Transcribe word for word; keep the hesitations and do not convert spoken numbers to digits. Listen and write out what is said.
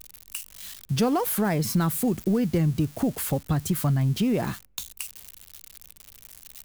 Jollof rice na food wey dem dey cook for party for Nigeria.